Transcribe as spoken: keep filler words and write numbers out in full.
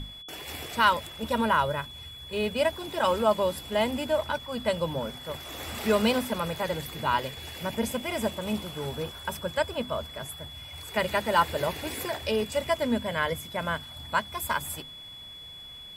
Ciao, mi chiamo Laura e vi racconterò un luogo splendido a cui tengo molto. Più o meno siamo a metà dello stivale, ma per sapere esattamente dove, ascoltate i miei podcast. Scaricate l'app L'Office e cercate il mio canale, si chiama Pacca Sassi.